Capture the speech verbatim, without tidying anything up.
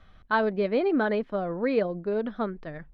I would give any money for a real good hunter.